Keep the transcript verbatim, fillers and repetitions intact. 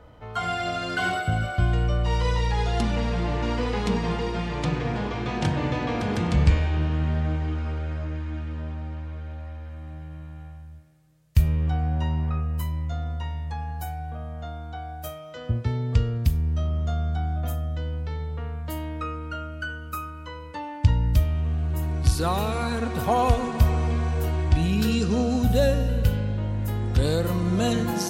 زردها بیهوده قرمز